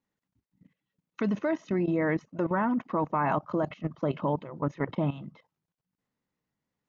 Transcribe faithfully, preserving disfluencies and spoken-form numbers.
For the first three years, the round-profile collection plate holder was retained.